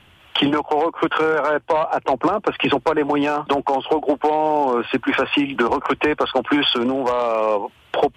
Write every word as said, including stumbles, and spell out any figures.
qu'ils ne recruteraient pas à temps plein parce qu'ils n'ont pas les moyens. Donc en se regroupant, c'est plus facile de recruter parce qu'en plus, nous, on va